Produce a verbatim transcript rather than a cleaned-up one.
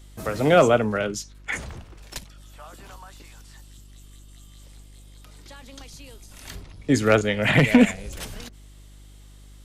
First, I'm gonna let him res. He's resing, right? Yeah, he's